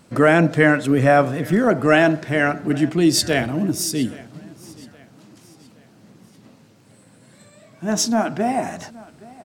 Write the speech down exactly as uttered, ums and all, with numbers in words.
Grandparents we have. If you're a grandparent, would you please stand? I want to see you. That's not bad.